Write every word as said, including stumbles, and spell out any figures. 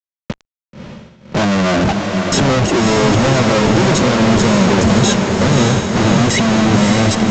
Smith is one of the biggest names in business. He